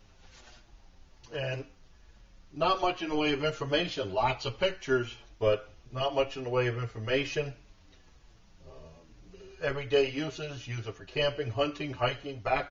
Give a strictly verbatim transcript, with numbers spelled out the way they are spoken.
And not much in the way of information, lots of pictures, but not much in the way of information. Uh, everyday uses, use it for camping, hunting, hiking, back